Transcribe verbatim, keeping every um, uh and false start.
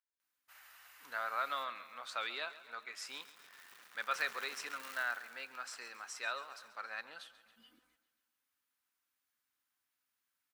La verdad no, no sabía, lo que sí. Me pasa que por ahí hicieron una remake no hace demasiado, hace un par de años.